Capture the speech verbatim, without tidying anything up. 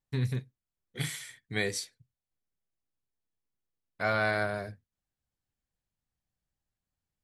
ماشي. آه